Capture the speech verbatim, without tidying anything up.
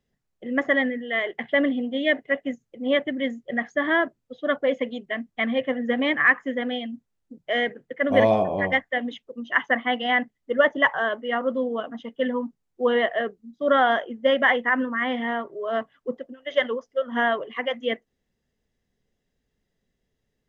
مثلا الافلام الهنديه بتركز ان هي تبرز نفسها بصوره كويسه جدا، يعني هي كان زمان عكس زمان. آه، كانوا اه بيركزوا في اه حاجات مش مش احسن حاجه يعني. دلوقتي لا، آه، بيعرضوا مشاكلهم وبصوره ازاي بقى يتعاملوا معاها و- والتكنولوجيا اللي وصلوا لها والحاجات ديت.